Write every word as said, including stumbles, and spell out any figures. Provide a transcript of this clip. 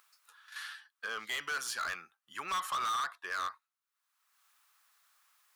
Ähm, Game Builders ist ja ein junger Verlag, der